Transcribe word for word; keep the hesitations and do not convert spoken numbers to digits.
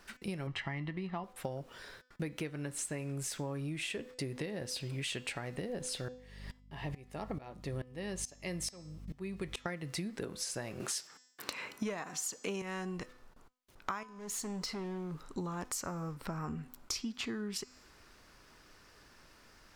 you know, trying to be helpful, but giving us things, well, you should do this, or you should try this, or have you thought about doing this? And so we would try to do those things. Yes, and I listen to lots of um, teachers